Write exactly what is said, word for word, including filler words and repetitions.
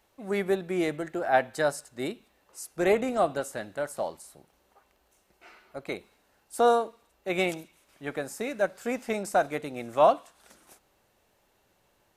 we will be able to adjust the spreading of the centers also. Okay. So, again you can see that three things are getting involved.